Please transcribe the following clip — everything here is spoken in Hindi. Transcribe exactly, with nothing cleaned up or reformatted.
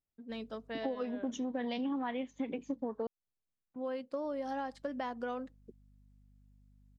नहीं तो कोई भी फिर। कुछ भी कर लेंगे, हमारी एस्थेटिक से फोटो। वही तो यार, आजकल बैकग्राउंड